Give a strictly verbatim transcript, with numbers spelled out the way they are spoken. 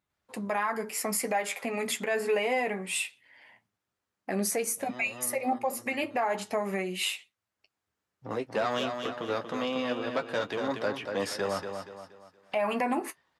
Braga, que são cidades que têm muitos brasileiros. Eu não sei se também seria uma possibilidade, talvez. Legal, hein? Portugal também é, é bacana, tenho vontade de conhecer lá. É, eu ainda não